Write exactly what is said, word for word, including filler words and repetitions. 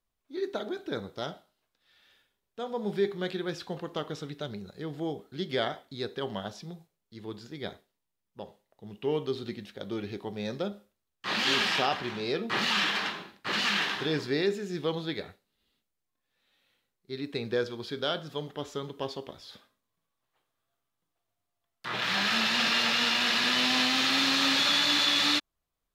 E ele está aguentando, tá? Então vamos ver como é que ele vai se comportar com essa vitamina. Eu vou ligar, ir até o máximo e vou desligar. Bom, como todos os liquidificadores recomendam, pulsar primeiro, três vezes e vamos ligar. Ele tem dez velocidades, vamos passando passo a passo.